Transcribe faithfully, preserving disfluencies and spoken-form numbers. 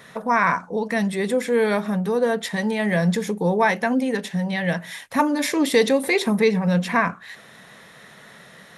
的话，我感觉就是很多的成年人，就是国外当地的成年人，他们的数学就非常非常的差。